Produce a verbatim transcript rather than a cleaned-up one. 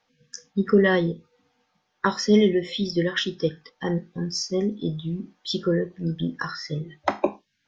Nikolaï Arcel est le fils de l'architecte Anne Ansel et du psychologue Libby Arcel.